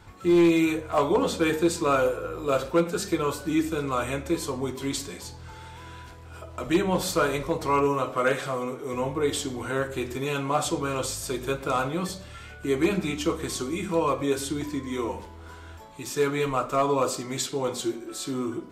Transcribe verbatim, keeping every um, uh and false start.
Y algunas veces la, las cuentas que nos dicen la gente son muy tristes. Habíamos uh, encontrado una pareja, un, un hombre y su mujer, que tenían más o menos setenta años y habían dicho que su hijo había suicidiado y se había matado a sí mismo en su, su